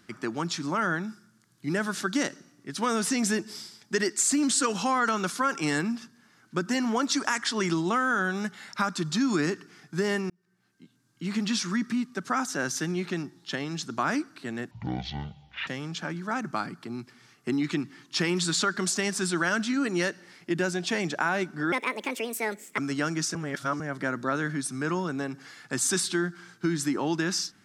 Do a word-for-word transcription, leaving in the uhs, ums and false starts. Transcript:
that once you learn, you never forget. It's one of those things that, that it seems so hard on the front end, but then once you actually learn how to do it, then you can just repeat the process and you can change the bike and it doesn't change how you ride a bike. And, and you can change the circumstances around you and yet it doesn't change. I grew up out in the country and so I'm the youngest in my family. I've got a brother who's the middle and then a sister who's the oldest.